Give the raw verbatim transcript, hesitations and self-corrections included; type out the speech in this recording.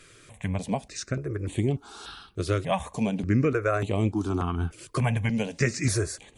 Wie man das macht, ich kannte mit den Fingern. Da sage ich, ach, Kommando Bimberle wäre eigentlich auch ein guter Name. Kommando Bimberle, das ist es.